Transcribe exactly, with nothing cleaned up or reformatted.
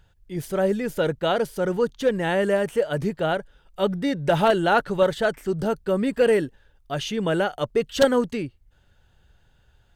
Israeli सरकार सर्वोच्च न्यायालयाचे अधिकार अगदी दहा लाख वर्षांतसुद्धा कमी करेल अशी मला अपेक्षा नव्हती.